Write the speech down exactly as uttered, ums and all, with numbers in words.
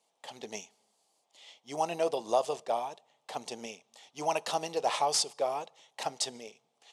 Come to me. You want to know the love of God? Come to me. You want to come into the house of God? Come to me.